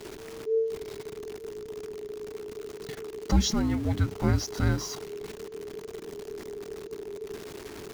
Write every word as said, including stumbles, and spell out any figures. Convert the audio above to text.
Точно не будет по СТС.